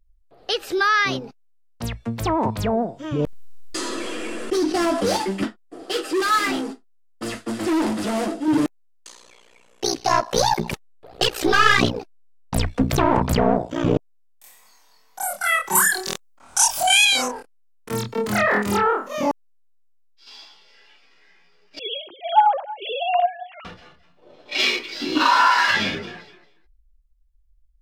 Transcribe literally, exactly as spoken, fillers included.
It's mine. It's mine. Pika Pig. It's mine.